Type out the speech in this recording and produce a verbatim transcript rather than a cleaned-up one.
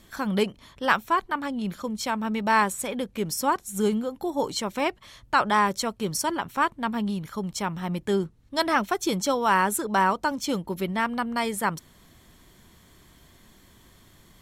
khẳng định lạm phát năm hai nghìn không trăm hai mươi ba sẽ được kiểm soát dưới ngưỡng Quốc hội cho phép, tạo đà cho kiểm soát lạm phát năm hai nghìn không trăm hai mươi tư. Ngân hàng Phát triển châu Á dự báo tăng trưởng của Việt Nam năm nay giảm